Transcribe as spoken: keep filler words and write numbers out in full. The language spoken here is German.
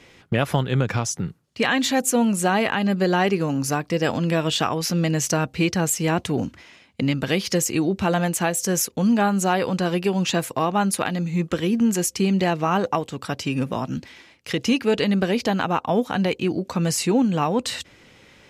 Mehr von Imme Kasten. Die Einschätzung sei eine Beleidigung, sagte der ungarische Außenminister Péter Szijjártó. In dem Bericht des E U-Parlaments heißt es, Ungarn sei unter Regierungschef Orbán zu einem hybriden System der Wahlautokratie geworden. Kritik wird in dem Bericht dann aber auch an der E U-Kommission laut.